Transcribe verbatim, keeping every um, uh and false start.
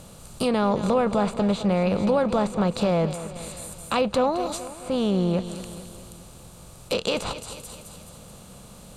you know, Lord bless the missionary, Lord bless my kids. I don't see, it's